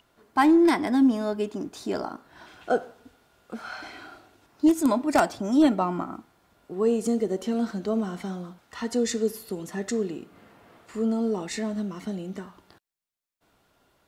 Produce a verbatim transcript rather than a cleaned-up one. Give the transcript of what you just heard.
把你奶奶的名额给顶替了。呃，你怎么不找婷婷帮忙？我已经给她添了很多麻烦了，她就是个总裁助理，不能老是让她麻烦领导。